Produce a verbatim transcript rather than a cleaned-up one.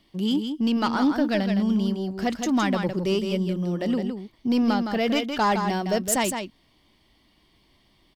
ನಿಮ್ಮ ಅಂಕಗಳನ್ನು ನೀವು ಖರ್ಚು ಮಾಡಬಹುದೇ ಎಂದು ನೋಡಲು ನಿಮ್ಮ ಕ್ರೆಡಿಟ್ ಕಾರ್ಡ್ನ ವೆಬ್ಸೈಟ್